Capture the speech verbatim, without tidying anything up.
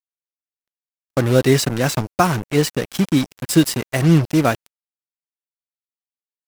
Og noget af det, som jeg som barn elskede at kigge i fra tid til anden, det var